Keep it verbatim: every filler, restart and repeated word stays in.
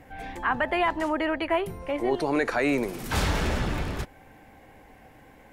आप बताइए, आपने मोटी रोटी खाई? कैसे? वो तो हमने खाई ही नहीं।